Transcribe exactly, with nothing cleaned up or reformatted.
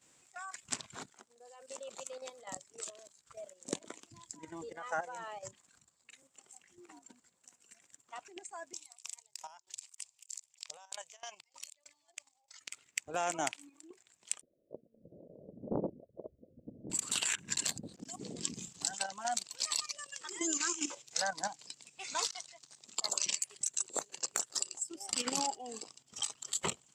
Kumbaga ang binibili niyan lagi ang stereo. Hindi naman kinakain. Tapi nasabi niya. Ha? Wala na dyan. Wala na. Wala naman. Wala na. Sus, Ginoo.